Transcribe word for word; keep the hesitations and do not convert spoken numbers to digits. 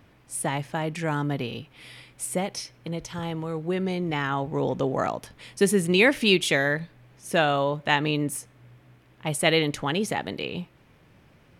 sci-fi dramedy set in a time where women now rule the world. So this is near future. So that means I said it in twenty seventy.